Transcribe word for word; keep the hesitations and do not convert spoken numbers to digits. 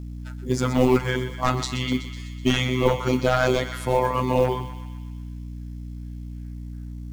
is a molehill antique, being local dialect for a mole.